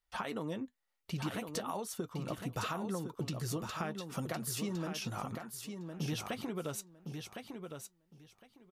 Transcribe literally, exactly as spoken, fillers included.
Entscheidungen, die direkte Auswirkungen auf die Behandlung und die Gesundheit von ganz vielen Menschen haben. Und wir sprechen über das, wir sprechen über das,